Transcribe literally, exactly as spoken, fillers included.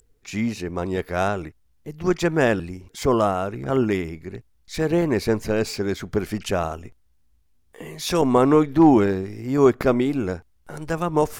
uccise maniacali, e due gemelli solari, allegre, serene senza essere superficiali. Insomma, noi due, io e Camilla, andavamo a